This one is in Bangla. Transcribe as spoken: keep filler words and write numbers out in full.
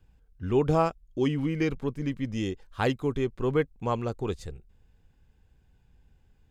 লোঢা ওই উইলের প্রতিলিপি দিয়ে হাইকোর্টে প্রবেট মামলা করেছেন